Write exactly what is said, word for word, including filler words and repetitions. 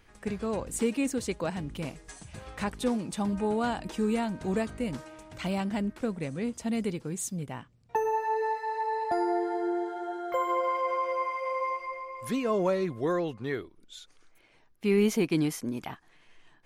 그리고 세계 소식과 함께 각종 정보와 교양, 오락 등 다양한 프로그램을 전해드리고 있습니다. 브이오에이 World News. 브이오에이 세계 뉴스입니다.